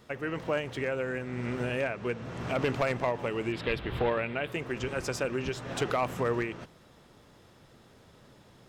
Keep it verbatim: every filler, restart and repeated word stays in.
Like we've been playing together in uh, yeah with I've been playing power play with these guys before, and I think we just, as I said, we just took off where we